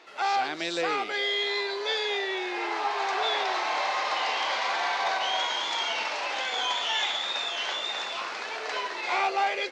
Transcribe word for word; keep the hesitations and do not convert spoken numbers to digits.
Sammy Lee. Sammy Lee. Our lady